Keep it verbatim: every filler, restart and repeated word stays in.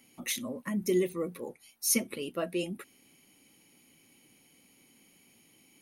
functional and deliverable simply by being